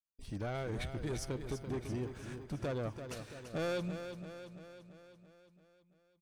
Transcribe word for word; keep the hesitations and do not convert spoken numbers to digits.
qui là, je vous laisserai peut-être décrire tout à l'heure. Euh,